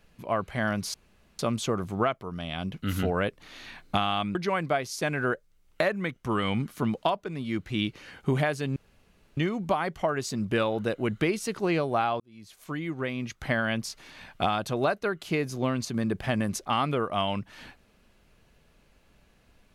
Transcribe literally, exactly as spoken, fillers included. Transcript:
our parents some sort of reprimand mm-hmm. for it. Um, we're joined by Senator Ed McBroom from up in the U P, who has a new bipartisan bill that would basically allow these free-range parents uh, to let their kids learn some independence on their own.